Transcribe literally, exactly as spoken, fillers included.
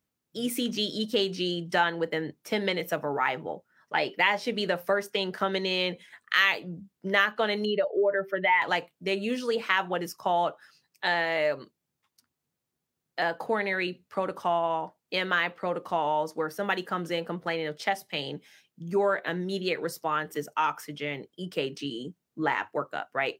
E C G, E K G done within ten minutes of arrival. Like that should be the first thing coming in. I'm not going to need an order for that. Like they usually have what is called um, a coronary protocol, M I protocols, where somebody comes in complaining of chest pain. Your immediate response is oxygen, E K G, lab workup, right?